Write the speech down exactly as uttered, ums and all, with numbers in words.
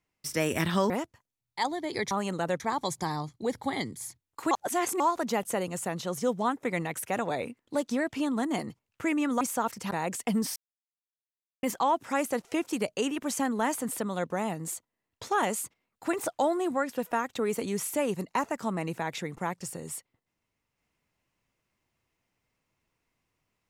Stay at home. Trip? Elevate your Italian leather travel style with Quince. Quince has all the jet-setting essentials you'll want for your next getaway, like European linen, premium soft bags, and is all priced at fifty to eighty percent less than similar brands. Plus, Quince only works with factories that use safe and ethical manufacturing practices.